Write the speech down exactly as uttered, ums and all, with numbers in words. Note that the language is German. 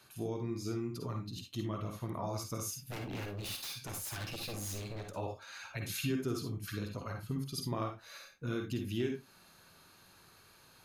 worden sind. Und ich gehe mal davon aus, dass, wenn ihr nicht das Zeitliche segnet, auch ein viertes und vielleicht auch ein fünftes Mal äh, gewählt